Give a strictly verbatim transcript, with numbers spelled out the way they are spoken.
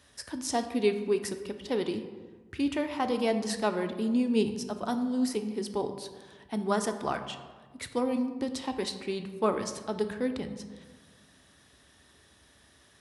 consecutive weeks of captivity, Peter had again discovered a new means of unloosing his bolts, and was at large, exploring the tapestried forest of the curtains